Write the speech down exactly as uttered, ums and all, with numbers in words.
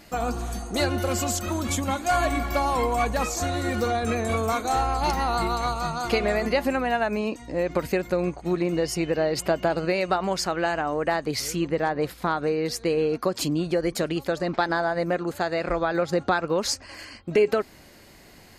Mientras escuche una gaita o haya sidra en el lagar. Que me vendría fenomenal a mí, eh, por cierto, un cooling de sidra esta tarde. Vamos a hablar ahora de sidra, de faves, de cochinillo, de chorizos, de empanada, de merluza, de robalos, de pargos, de tor...